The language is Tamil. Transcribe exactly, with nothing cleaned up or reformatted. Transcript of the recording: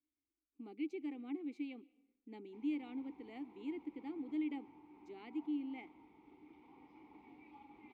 மகிழ்ச்சிகரமான விஷயம், நம்ம இந்திய ராணுவத்துல வீரத்துக்கு தான் முதலிடம், ஜாதிக்கு இல்ல.